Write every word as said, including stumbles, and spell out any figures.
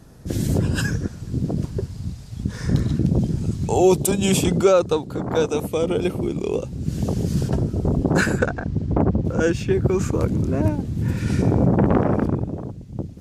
О, ты нифига, там какая-то форель хуйнула. Вообще кусок, бля.